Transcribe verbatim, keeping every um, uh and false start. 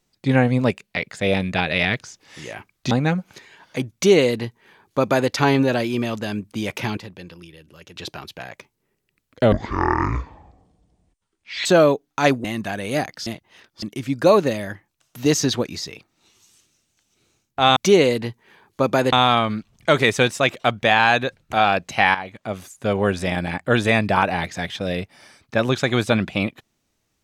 Do you know what I mean? Like xan dot a x. Yeah. Did you find them? I did, but by the time that I emailed them, the account had been deleted. Like it just bounced back. Okay. So I went dot a x. And if you go there, this is what you see. Uh, did, but by the um. Okay, so it's like a bad uh, tag of the word Xanax or Xan dot X actually. That looks like it was done in Paint.